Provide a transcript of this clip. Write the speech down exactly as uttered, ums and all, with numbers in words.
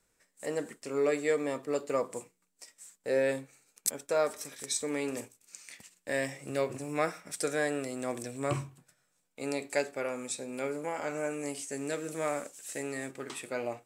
ένα πληκτρολόγιο με απλό τρόπο. Ε, αυτά που θα χρειαστούμε είναι ε, ενόπνευμα. Αυτό δεν είναι ενόπνευμα, είναι κάτι παρόμοιο σαν ενόπνευμα, αλλά αν έχετε ενόπνευμα θα είναι πολύ πιο καλά.